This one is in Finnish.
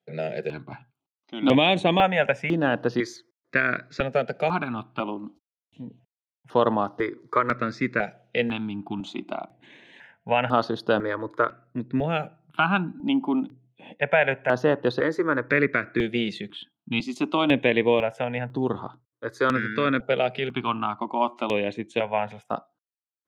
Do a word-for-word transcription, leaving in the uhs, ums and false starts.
mennään eteenpäin. Kyllä. No mä oon samaa mieltä siinä, että siis tää, sanotaan, että kahden ottelun formaatti, kannatan sitä ennemmin kuin sitä vanhaa systeemiä, mutta, mutta mua vähän niin kuin epäilyttää se, että jos se ensimmäinen peli päättyy viisi yksi, niin sitten se toinen peli voi olla, että se on ihan turha. Että se on, että toinen pelaa kilpikonnaa koko ottelu ja sitten se on vaan sellaista